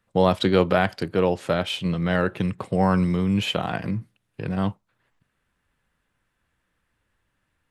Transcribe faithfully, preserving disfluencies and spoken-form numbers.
We'll have to go back to good old-fashioned American corn moonshine, you know?